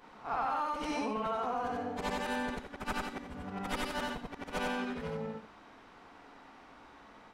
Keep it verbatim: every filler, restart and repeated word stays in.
aking mahal.